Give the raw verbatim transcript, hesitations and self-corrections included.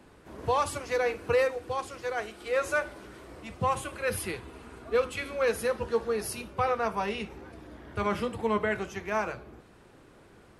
possam gerar emprego, possam gerar riqueza e possam crescer. Eu tive um exemplo que eu conheci em Paranavaí, estava junto com o Norberto Tigara,